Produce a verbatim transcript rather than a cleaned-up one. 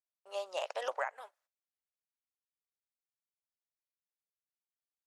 nghe nhạc đến lúc rảnh không?